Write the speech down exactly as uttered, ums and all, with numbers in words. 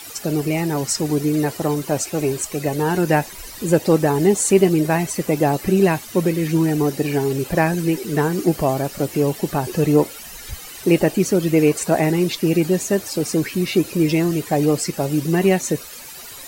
ustanovljena Osvobodilna fronta slovenskega naroda, zato danes, sedemindvajsetega aprila, obeležujemo državni praznik dan upora proti okupatorju. Leta tisoč devetsto enainštirideset so se v hiši književnika Josipa Vidmarja